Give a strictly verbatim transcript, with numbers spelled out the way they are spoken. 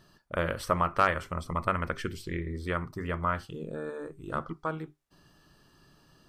ε, σταματάει, ας πούμε, να σταματάνε μεταξύ τους τη, δια, τη διαμάχη, ε, η Apple πάλι